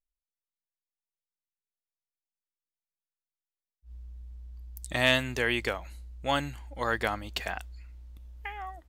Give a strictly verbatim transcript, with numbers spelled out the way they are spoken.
And there you go, one origami cat.